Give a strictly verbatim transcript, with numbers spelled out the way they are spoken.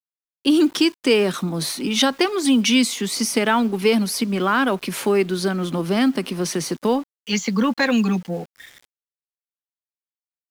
E em que termos? E já temos indícios se será um governo similar ao que foi dos anos noventa que você citou? Esse grupo era um grupo